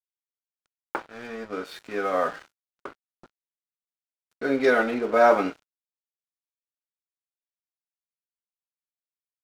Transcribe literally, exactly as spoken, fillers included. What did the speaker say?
Okay, let's get our go and get our needle valve and